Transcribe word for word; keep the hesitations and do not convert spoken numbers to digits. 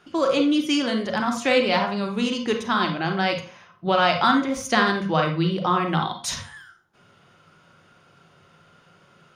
people in New Zealand and Australia having a really good time. And I'm like, well, I understand why we are not.